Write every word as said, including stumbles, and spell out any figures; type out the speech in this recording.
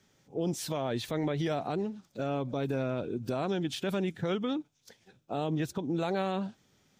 Und zwar, ich fange mal hier an, äh, bei der Dame mit Stefanie Kölbel. Ähm, jetzt kommt ein langer